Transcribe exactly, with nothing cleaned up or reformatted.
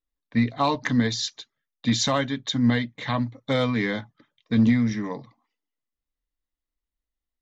the alchemist decided to make camp earlier than usual.